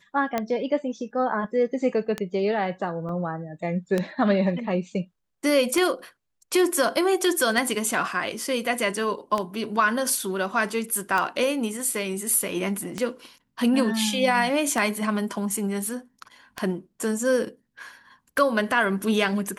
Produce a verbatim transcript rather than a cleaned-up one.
啊，感觉一个星期过啊，这这些哥哥姐姐又来找我们玩了，这样子，他们也很开心。对，就就只有因为就只有那几个小孩，所以大家就哦，比玩的熟的话，就知道，诶，你是谁，你是谁，这样子就很有趣啊。因啊，为小孩子他们童心真是很，真是跟我们大人不一样，我只